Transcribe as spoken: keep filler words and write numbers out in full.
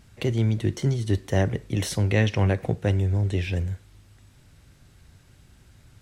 Académie de tennis de table, il s'engage dans l'accompagnement des jeunes.